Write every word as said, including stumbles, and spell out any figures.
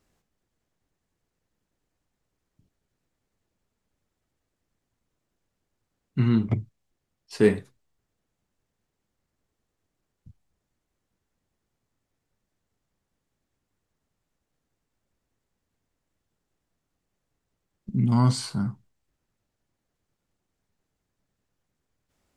Uhum. Sei. Nossa.